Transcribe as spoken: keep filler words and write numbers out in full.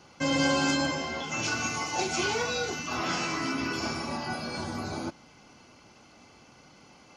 It's him!